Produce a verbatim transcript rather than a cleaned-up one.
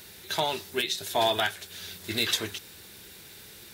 Can't reach the far left. You need to